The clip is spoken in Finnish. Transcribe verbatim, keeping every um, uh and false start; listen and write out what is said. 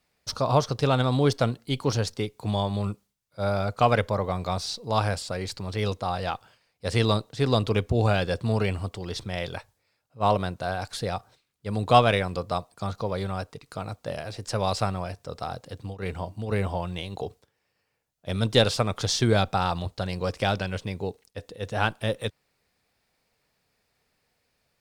Hauska, hauska tilanne, mä muistan ikuisesti, kun mä oon mun ö, kaveriporukan kanssa Lahdessa istumassa iltaa, ja, ja silloin, silloin tuli puheet, että Mourinho tulisi meille valmentajaksi, ja, ja mun kaveri on tota, kans kova United-kannattaja, ja sit se vaan sanoi, että tota, et, et Mourinho, Mourinho on niinku, en mä tiedä sanoiko se syöpää, mutta niinku, että käytännössä niinku, että et hän, et, et